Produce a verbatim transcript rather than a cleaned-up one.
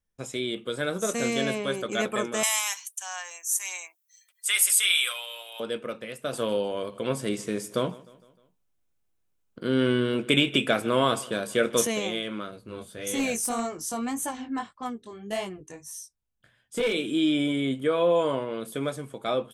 Así, pues en las otras Sí, canciones puedes y de tocar temas protesta, y sí. Sí, sí, sí, o de protestas o ¿cómo se dice esto? Mm, críticas, ¿no? Hacia ciertos Sí, temas, no sé. sí, son, son mensajes más contundentes. Sí, y yo estoy más enfocado